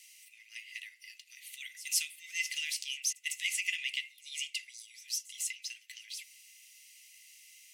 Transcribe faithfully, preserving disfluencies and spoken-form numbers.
for my header and my footer. And so for these color schemes, it's basically going to make it easy to reuse the same set of colors.